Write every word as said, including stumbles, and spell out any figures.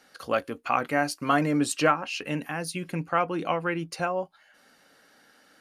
Collective Podcast. My name is Josh, and as you can probably already tell,